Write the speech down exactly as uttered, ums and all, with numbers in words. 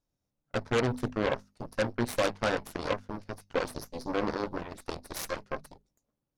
According to Groth, contemporary psychiatry often categorizes these non-ordinary states as psychotic.